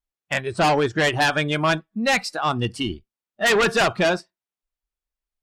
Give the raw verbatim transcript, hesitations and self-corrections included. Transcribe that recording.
And it's always great having him on Next on the Tee. Hey, what's up, cuz?